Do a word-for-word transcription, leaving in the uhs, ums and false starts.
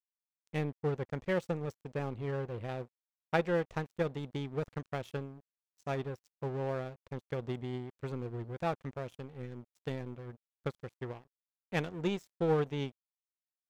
And for the comparison listed down here, they have Hydra timescale D B with compression, Citus, Aurora timescale D B presumably without compression, and standard PostgreSQL. And at least for the